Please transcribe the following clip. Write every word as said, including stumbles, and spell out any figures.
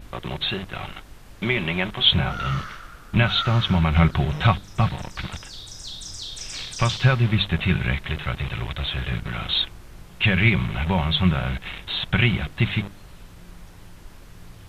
mot sidan, mynningen på snäden, nästan som om man höll på att tappa vapnet. Fast Teddy visste tillräckligt för att inte låta sig luras. Kerim var en sån där spretig fick